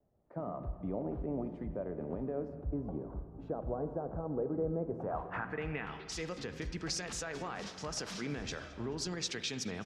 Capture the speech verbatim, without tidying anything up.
Com, the only thing we treat better than windows is you. Shop Blinds dot com Labor Day Mega Sale. Happening now. Save up to fifty percent site-wide, plus a free measure. Rules and restrictions may apply.